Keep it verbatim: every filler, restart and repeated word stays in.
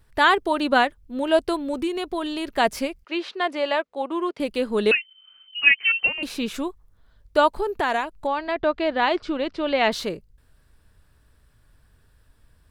তাঁর পরিবার মূলত মুদিনেপল্লির কাছে কৃষ্ণা জেলার কোডুরু থেকে হলেও শিশু, তখন তারা কর্ণাটকের রায়চুরে চলে আসে।